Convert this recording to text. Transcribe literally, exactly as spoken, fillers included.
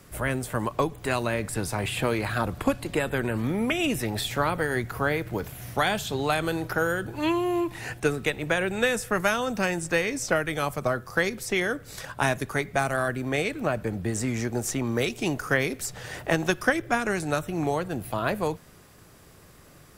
Friends from Oakdale Eggs, as I show you how to put together an amazing strawberry crepe with fresh lemon curd. Mmm, doesn't get any better than this for Valentine's Day. Starting off with our crepes here. I have the crepe batter already made, and I've been busy, as you can see, making crepes. And the crepe batter is nothing more than five oak